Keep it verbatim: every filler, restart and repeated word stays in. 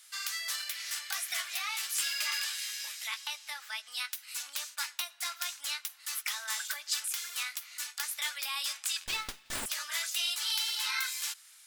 Поздравляю тебя, утро этого дня, небо этого дня, в колокольчик звеня. Поздравляю тебя с днем рождения.